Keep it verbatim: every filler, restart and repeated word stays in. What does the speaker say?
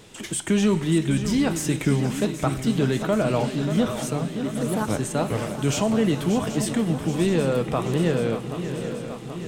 Ce que j'ai oublié de dire, c'est que vous faites partie de l'école, alors l'I R F, hein, c'est ça, c'est ça, de Chambray-les-Tours. Est-ce que vous pouvez euh, parler euh,